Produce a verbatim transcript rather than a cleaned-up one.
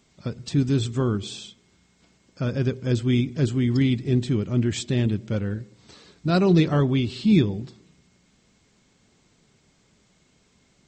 uh, to this verse uh, as we as we read into it, understand it better. Not only are we healed,